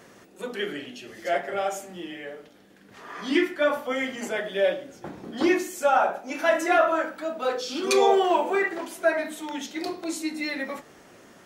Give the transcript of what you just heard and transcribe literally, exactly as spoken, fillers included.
Вы преувеличиваете. Как раз нет. Ни в кафе не заглянете, ни в сад, ни хотя бы кабачок. Ну, выпил бы с нами цуечки, мы посидели бы.